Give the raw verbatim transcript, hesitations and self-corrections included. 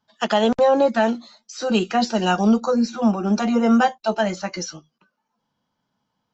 Akademia honetan zuri ikasten lagunduko dizun boluntarioren bat topa dezakezu.